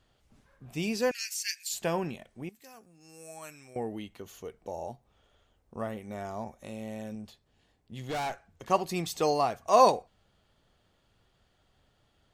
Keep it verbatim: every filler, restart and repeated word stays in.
These are not set in stone yet. We've got one more week of football right now, and you've got a couple teams still alive. Oh!